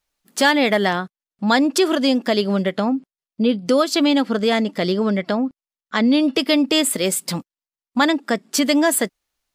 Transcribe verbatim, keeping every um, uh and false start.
చాలా ఎడల మంచి హృదయం కలిగి ఉండటం, నిర్దోషమైన హృదయాన్ని కలిగి ఉండటం అన్నింటికంటే శ్రేష్టం. మనం ఖచ్చితంగా సత్య